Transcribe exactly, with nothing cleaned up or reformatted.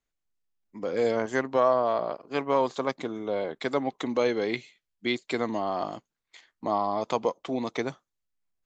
بقى غير بقى غير بقى قلت لك ال... كده ممكن بقى يبقى ايه، بيت كده مع مع طبق تونة كده.